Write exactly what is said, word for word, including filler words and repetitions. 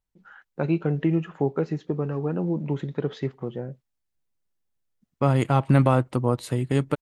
ताकि कंटिन्यू जो फोकस इस पे बना हुआ है ना वो दूसरी तरफ शिफ्ट हो जाए। भाई आपने बात तो बहुत सही कही,